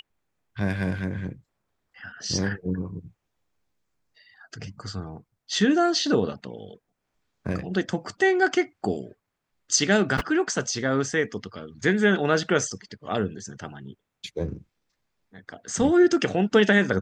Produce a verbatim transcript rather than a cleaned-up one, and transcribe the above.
はいはいはいはい。なるほど、なるほど。あと結構その、集団指導だと、なんはい。か本当に得点が結構違う、学力差違う生徒とか、全然同じクラスの時とかあるんですね、たまに。確かに。なんか、うん。そういう時本当に大変だ。